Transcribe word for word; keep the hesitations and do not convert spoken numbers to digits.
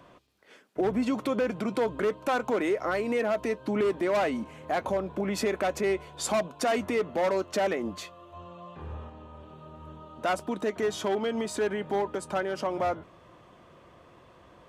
অভিযুক্তদের দ্রুত গ্রেপ্তার করে আইনের হাতে তুলে দেওয়াই এখন পুলিশের কাছে সবচাইতে বড় চ্যালেঞ্জ। দাসপুর থেকে সৌমেন মিশ্রের রিপোর্ট, স্থানীয় সংবাদ।